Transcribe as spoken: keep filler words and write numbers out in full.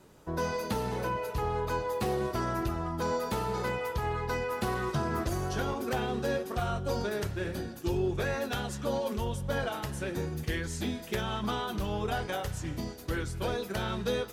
C'è un grande prato verde dove nascono speranze che si chiamano ragazzi. Questo è il grande